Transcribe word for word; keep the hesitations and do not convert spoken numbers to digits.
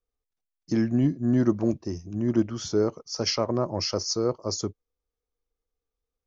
Il n'eut nulle bonté, nulle douceur, s'acharna en chasseur à ce